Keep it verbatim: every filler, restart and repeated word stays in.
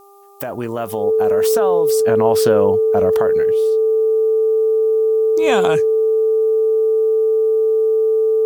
that we level at ourselves and also at our partners. Yeah.